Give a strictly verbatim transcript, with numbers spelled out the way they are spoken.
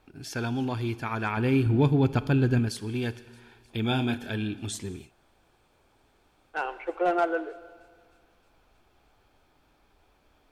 سلام الله تعالى عليه، وهو تقلد مسؤولية إمامة المسلمين. نعم، شكرا على